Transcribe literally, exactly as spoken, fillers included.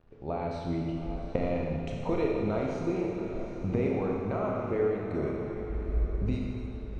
last week, and to put it nicely, they were not very good. The